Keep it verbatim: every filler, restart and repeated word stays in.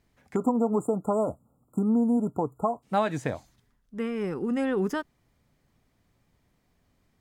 교통정보센터의 김민희 리포터 나와주세요. 네, 오늘 오전